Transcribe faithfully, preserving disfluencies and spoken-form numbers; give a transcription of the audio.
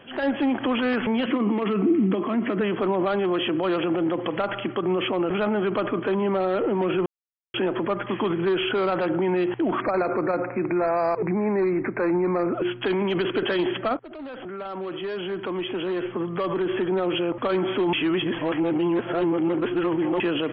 Mieszkańcy niektórzy nie są może do końca doinformowani, bo się boją, że będą podatki podnoszone. W żadnym wypadku tutaj nie ma możliwości podatku, gdyż Rada Gminy uchwala podatki dla gminy i tutaj nie ma z tym niebezpieczeństwa. Natomiast dla młodzieży to myślę, że jest to dobry sygnał, że w końcu siły wodne, że